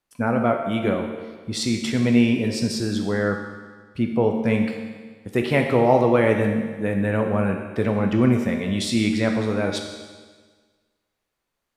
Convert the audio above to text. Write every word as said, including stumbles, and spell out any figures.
It's not about ego. You see too many instances where people think if they can't go all the way, then then they don't want to they don't want to do anything. And you see examples of that